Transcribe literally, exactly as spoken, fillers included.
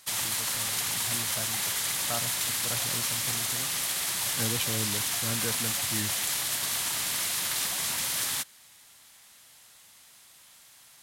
هل ثاني تعرف تقترح لي أي فيلم من كده؟ يا باشا أقول لك في عندي أفلام كتير.